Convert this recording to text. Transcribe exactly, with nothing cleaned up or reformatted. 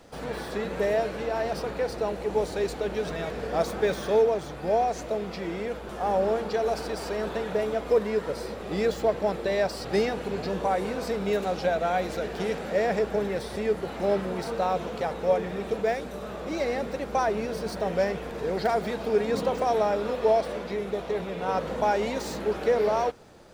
Se deve a essa questão que você está dizendo. As pessoas gostam de ir aonde elas se sentem bem acolhidas. Isso acontece dentro de um país, e Minas Gerais aqui é reconhecido como um estado que acolhe muito bem, e entre países também. Eu já vi turista falar, eu não gosto de ir em determinado país porque lá